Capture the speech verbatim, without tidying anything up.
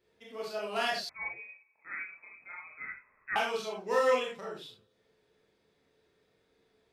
It was a last. I was a worldly person.